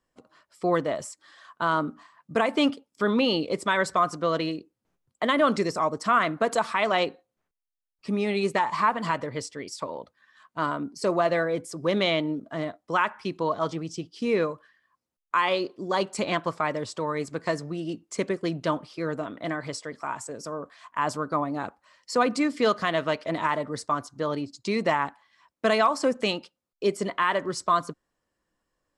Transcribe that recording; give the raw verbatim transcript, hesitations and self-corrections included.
for this. Um, but I think for me, it's my responsibility, and I don't do this all the time, but to highlight communities that haven't had their histories told. Um, so whether it's women, uh, Black people, L G B T Q, I like to amplify their stories because we typically don't hear them in our history classes or as we're going up. So I do feel kind of like an added responsibility to do that. But I also think it's an added responsibility